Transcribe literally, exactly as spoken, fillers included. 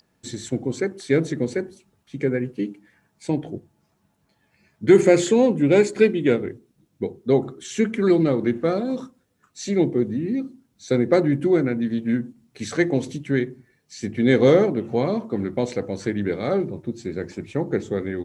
C'est son concept, c'est un de ses concepts psychanalytiques centraux. De façon, du reste, très bigarrée. Bon, donc, ce que l'on a au départ, si l'on peut dire, ce n'est pas du tout un individu qui serait constitué. C'est une erreur de croire, comme le pense la pensée libérale, dans toutes ses acceptions, qu'elle soit née